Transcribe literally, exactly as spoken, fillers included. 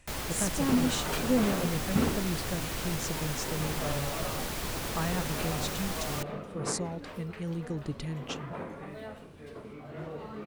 Spanish winner. And if anybody's got a case against anybody, I have against you two for assault and illegal detention.